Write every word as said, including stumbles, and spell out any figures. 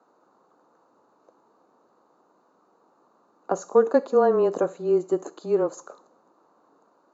а сколько километров ездят в кировск